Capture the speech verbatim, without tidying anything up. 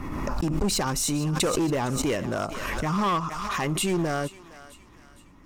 一不小心就一两点了，然后韩剧呢